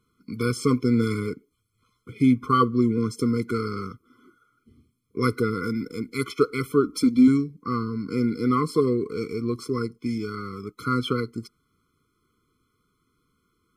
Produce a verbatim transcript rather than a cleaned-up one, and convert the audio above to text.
that's something that he probably wants to make a like a an, an extra effort to do. Um, and and also it, it looks like the uh, the contract is